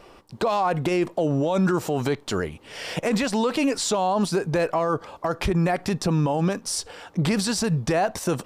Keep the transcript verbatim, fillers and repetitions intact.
God gave a wonderful victory. And just looking at Psalms that, that are, are connected to moments gives us a depth of,